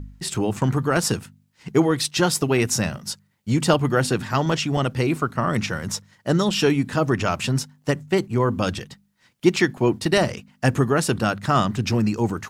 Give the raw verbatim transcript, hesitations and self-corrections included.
tool from Progressive. It works just the way it sounds. You tell Progressive how much you want to pay for car insurance, and they'll show you coverage options that fit your budget. Get your quote today at progressive dot com to join the over